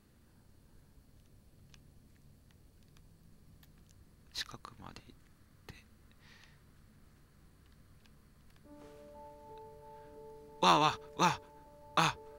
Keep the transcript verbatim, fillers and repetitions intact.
近くまで行ってわあわあわああ